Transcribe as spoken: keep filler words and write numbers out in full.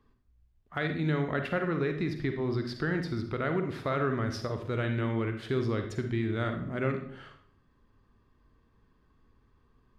I, you know, I try to relate these people's experiences, but I wouldn't flatter myself that I know what it feels like to be them. I don't,